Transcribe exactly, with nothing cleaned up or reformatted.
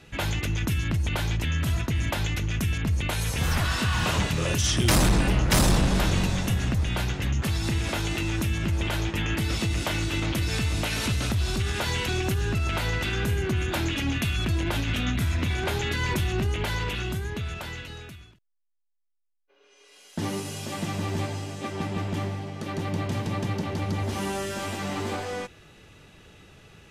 Number two.